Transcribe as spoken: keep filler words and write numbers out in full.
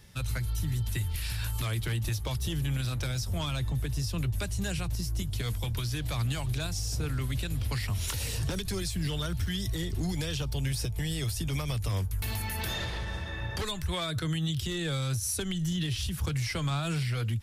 notre activité. Dans l'actualité sportive, nous nous intéresserons à la compétition de patinage artistique proposée par Niort Glace le week-end prochain. La météo à l'issue du journal, pluie et ou neige attendue cette nuit et aussi demain matin. Pôle emploi a communiqué euh, ce midi les chiffres du chômage du